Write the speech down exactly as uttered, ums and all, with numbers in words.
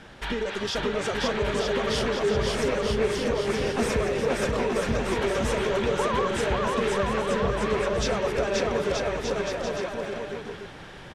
Вперед, ни шагу назад, шагу назад, шагу назад, шагу назад, шагу назад,